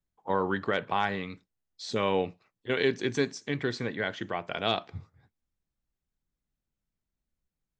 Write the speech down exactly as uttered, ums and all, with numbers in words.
or regret buying. So, you know, it's, it's, it's interesting that you actually brought that up.